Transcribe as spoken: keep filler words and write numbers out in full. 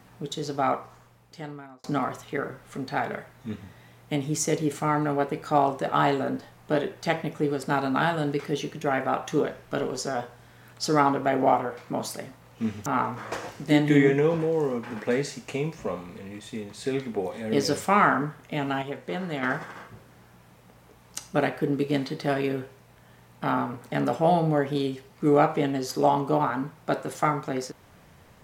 which is about ten miles north here from Tyler. Mm-hmm. And he said he farmed on what they called the island, but it technically was not an island because you could drive out to it, but it was uh, surrounded by water mostly. Mm-hmm. Um, then Do he, you know more of the place he came from? And you see in Silkeborg area? It's a farm, and I have been there, but I couldn't begin to tell you. Um, and the home where he grew up in is long gone, but the farm place